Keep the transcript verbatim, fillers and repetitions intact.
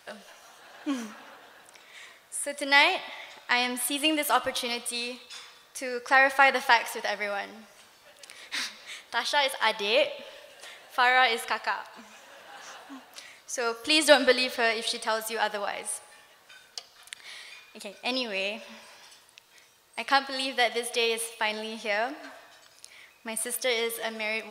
So tonight, I am seizing this opportunity to clarify the facts with everyone. Tasha is adik, Farah is kakak. So please don't believe her if she tells you otherwise. Okay, anyway, I can't believe that this day is finally here. My sister is a married